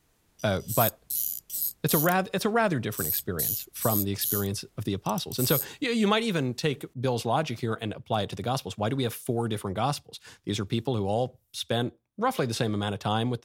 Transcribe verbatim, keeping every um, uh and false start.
Uh, but it's a rather it's a rather different experience from the experience of the apostles. And so you, you might even take Bill's logic here and apply it to the Gospels. Why do we have four different Gospels? These are people who all spent roughly the same amount of time with